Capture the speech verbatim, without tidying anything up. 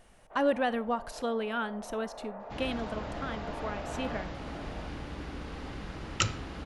I would rather walk slowly on so as to gain a little time before I see her.